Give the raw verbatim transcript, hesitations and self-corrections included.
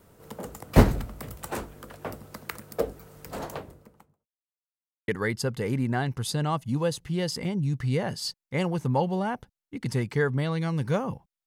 Get rates up to eighty-nine percent off U S P S and U P S. And with the mobile app, you can take care of mailing on the go.